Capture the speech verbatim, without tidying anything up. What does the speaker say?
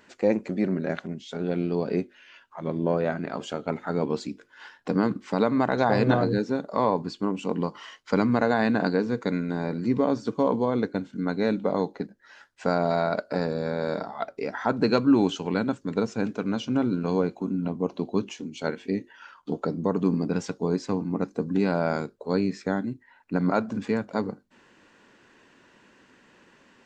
في كيان كبير من الآخر، مش شغال اللي هو إيه على الله يعني، أو شغال حاجة بسيطة. تمام. فلما ما رجع شاء الله هنا عليك. أجازة، اه بسم الله ما شاء الله. فلما رجع هنا أجازة كان آه، ليه بقى أصدقاء بقى اللي كان في المجال بقى وكده. ف آه، حد جاب له شغلانة في مدرسة انترناشونال، اللي هو يكون برضه كوتش ومش عارف ايه. وكانت برضه المدرسة كويسة والمرتب ليها كويس يعني. لما قدم فيها اتقبل.